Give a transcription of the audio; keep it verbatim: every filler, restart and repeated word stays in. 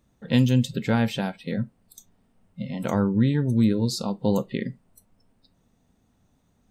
our engine to the drive shaft here. And our rear wheels, I'll pull up here.